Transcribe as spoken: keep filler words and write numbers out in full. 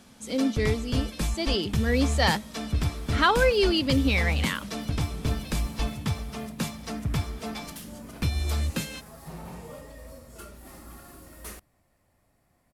In Jersey City. Marisa, how are you even here right now?